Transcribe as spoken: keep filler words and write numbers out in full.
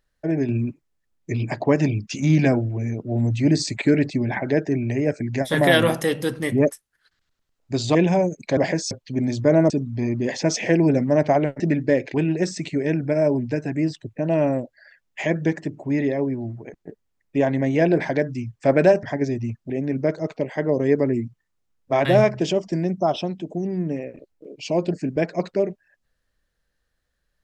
ال- الاكواد التقيله و- وموديول السكيورتي والحاجات اللي هي في عشان الجامعه كده اللي رحت الدوت هي نت. بالظبط كان بحس بالنسبه لي انا ب- باحساس حلو لما انا اتعلمت بالباك والاس كيو ال بقى والداتابيز. كنت انا بحب اكتب كويري قوي ويعني ميال للحاجات دي، فبدات بحاجه زي دي لان الباك اكتر حاجه قريبه ليا. بعدها ايوه. اكتشفت ان انت عشان تكون شاطر في الباك اكتر